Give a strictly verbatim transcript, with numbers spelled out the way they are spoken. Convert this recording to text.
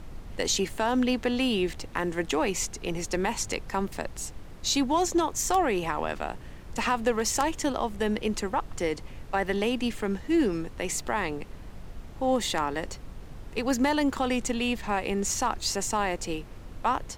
that she firmly believed and rejoiced in his domestic comforts. She was not sorry, however, to have the recital of them interrupted by the lady from whom they sprang. Poor Charlotte! It was melancholy to leave her in such society, but